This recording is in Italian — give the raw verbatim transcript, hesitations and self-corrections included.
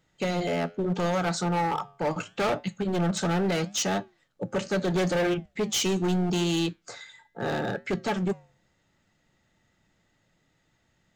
che appunto ora sono a Porto e quindi non sono a Lecce. Ho portato dietro il P C, quindi eh, più tardi